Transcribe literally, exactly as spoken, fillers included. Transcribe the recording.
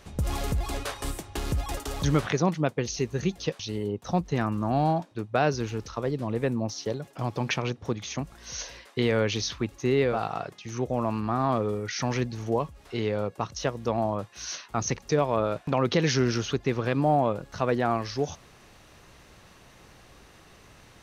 Je me présente, je m'appelle Cédric, j'ai trente et un ans. De base, je travaillais dans l'événementiel en tant que chargé de production. Et euh, j'ai souhaité, euh, bah, du jour au lendemain, euh, changer de voie et euh, partir dans euh, un secteur euh, dans lequel je, je souhaitais vraiment euh, travailler un jour.